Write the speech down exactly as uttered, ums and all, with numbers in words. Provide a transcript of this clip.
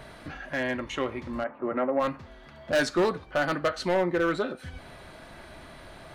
and I'm sure he can make you another one as good. Pay a hundred bucks more and get a reserve.